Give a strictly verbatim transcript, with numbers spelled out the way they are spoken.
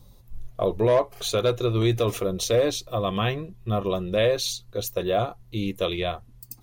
El blog serà traduït al francès, alemany, neerlandès, castellà i italià.